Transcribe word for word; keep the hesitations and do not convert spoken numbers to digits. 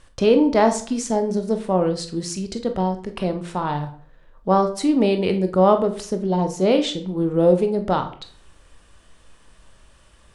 Ten dusky sons of the forest were seated about the campfire, while two men in the garb of civilization were roving about.